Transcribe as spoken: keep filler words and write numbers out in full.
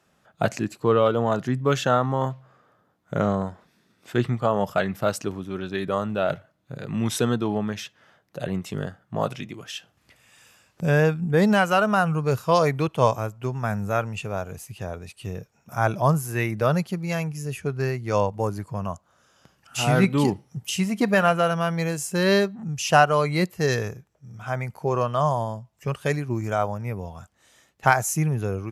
اتلتیکو رئال مادرید باشه، اما فکر میکنم آخرین فصل حضور زیدان در موسم دومش در این تیم مادریدی باشه. به این نظر من رو بخوای دو تا از دو منظر میشه بررسی کردش که الان زیدانه که بیانگیزه شده یا بازیکن‌ها. چیزی که چیزی که به نظر من میرسه شرایط همین کرونا، چون خیلی روحی روانی واقعا تأثیر میذاره روی